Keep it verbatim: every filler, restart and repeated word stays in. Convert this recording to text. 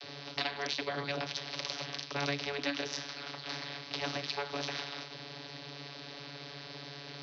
And I'm worship where we left. Glad I came and did this. Can't leave chocolate.